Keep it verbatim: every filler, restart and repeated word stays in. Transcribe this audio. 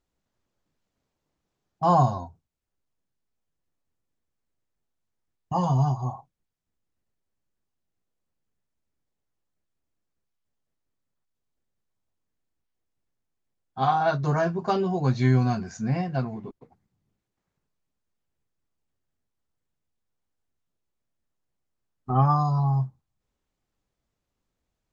ああ、ああ、ああ。ああ、ドライブ感の方が重要なんですね。なるほど。ああ、